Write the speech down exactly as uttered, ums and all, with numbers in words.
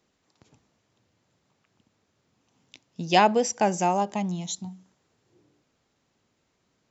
я бы сказала конечно